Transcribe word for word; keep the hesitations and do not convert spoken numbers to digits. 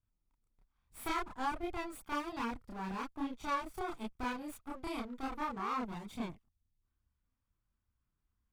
સબ orbital Skylark દ્વારા કુલ ચારસો એકતાલીસ ઉડ્ડયન કરવામાં આવ્યા છે.